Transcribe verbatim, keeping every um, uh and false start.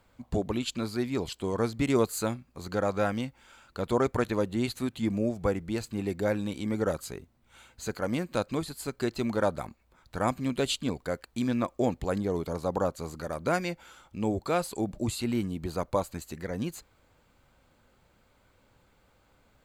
публично заявил, что разберется с городами, которые противодействуют ему в борьбе с нелегальной иммиграцией. Сакраменто относится к этим городам. Трамп не уточнил, как именно он планирует разобраться с городами, но указ об усилении безопасности границ